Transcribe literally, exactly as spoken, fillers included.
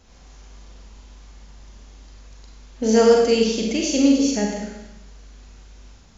золотые хиты семидесятых